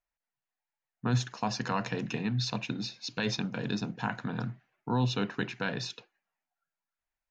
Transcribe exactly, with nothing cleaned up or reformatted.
Most classic arcade games, such as "Space Invaders" and "Pac-Man", were also Twitch-based.